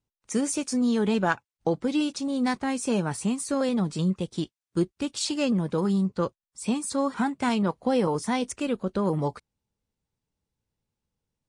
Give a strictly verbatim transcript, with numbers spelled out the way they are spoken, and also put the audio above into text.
通説によれば、オプリーチニーナ体制は戦争への人的、物的資源の動員と戦争反対の声を抑えつけることを目